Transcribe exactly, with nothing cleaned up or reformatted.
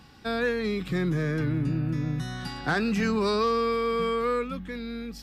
And you were looking